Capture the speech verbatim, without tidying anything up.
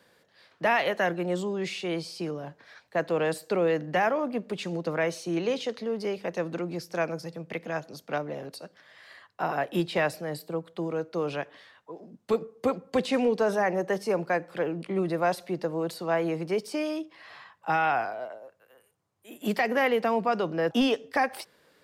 Да, это организующая сила, которая строит дороги, почему-то в России лечит людей, хотя в других странах с этим прекрасно справляются. И частные структуры тоже почему-то заняты тем, как люди воспитывают своих детей и так далее и тому подобное. И как